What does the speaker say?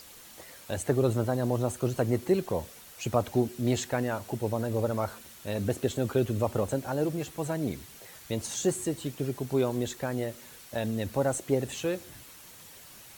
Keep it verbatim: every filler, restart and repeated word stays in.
Z tego rozwiązania można skorzystać nie tylko w przypadku mieszkania kupowanego w ramach bezpiecznego kredytu dwa procent, ale również poza nim. Więc wszyscy ci, którzy kupują mieszkanie po raz pierwszy,